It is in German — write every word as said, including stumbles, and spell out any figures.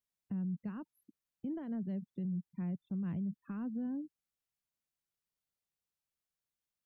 Ähm, gab es in deiner Selbstständigkeit schon mal eine Phase,